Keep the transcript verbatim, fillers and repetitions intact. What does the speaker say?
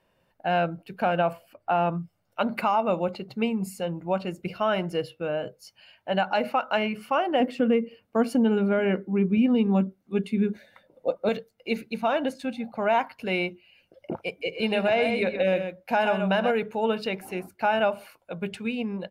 um, to kind of um, uncover what it means and what is behind these words. And I, fi I find actually personally very revealing what, what you, what, what if, if I understood you correctly, in a way, uh, kind of memory politics is kind of between